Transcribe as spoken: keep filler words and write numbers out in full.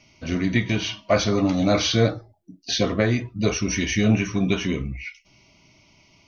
jurídiques passa a denominar-se Servei d'Associacions i Fundacions.